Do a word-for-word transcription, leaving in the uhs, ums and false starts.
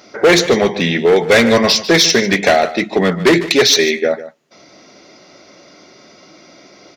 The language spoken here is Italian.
Per questo motivo vengono spesso indicati come becchi a sega.